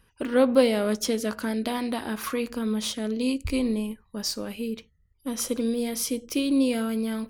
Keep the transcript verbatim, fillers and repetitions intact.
Robo ya wacheza kandanda Afrika Mashariki ni Waswahili. Asilimia sitini ya Wanyankomo